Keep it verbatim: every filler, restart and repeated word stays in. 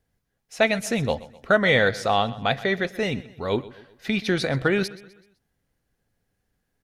Second single, Premiere song My Favorite Thing, wrote, features and produced